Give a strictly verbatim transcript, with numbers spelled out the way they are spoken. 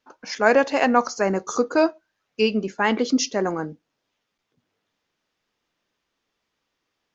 schleuderte er noch seine Krücke gegen die feindlichen Stellungen.